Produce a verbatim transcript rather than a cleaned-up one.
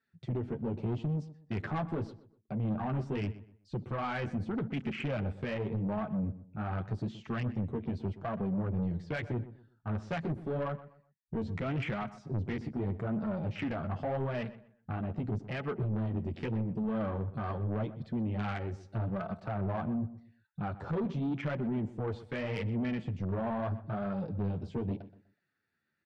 two different locations. The accomplice, I mean, honestly, surprised and sort of beat the shit out of Faye in Lawton because uh, his strength and quickness was probably more than you expected. On the second floor, there was gunshots. It was basically a gun, uh, a shootout in a hallway, and I think it was Everett who landed the killing blow uh, right between the eyes of, uh, of Ty Lawton. Uh, Koji tried to reinforce Faye, and he managed to draw uh, the, the sort of the